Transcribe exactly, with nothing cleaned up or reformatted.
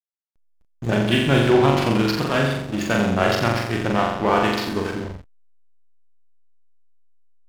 Sein Gegner Johann von Österreich ließ seinen Leichnam später nach Guadix überführen.